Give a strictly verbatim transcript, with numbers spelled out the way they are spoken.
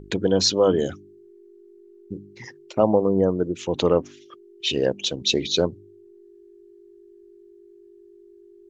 Tüpünesi var ya. Tam onun yanında bir fotoğraf şey yapacağım, çekeceğim.